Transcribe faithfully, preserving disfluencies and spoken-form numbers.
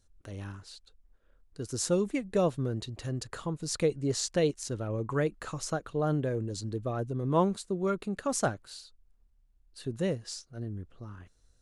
they asked. "Does the Soviet government intend to confiscate the estates of our great Cossack landowners and divide them amongst the working Cossacks?" To this, Lenin replied,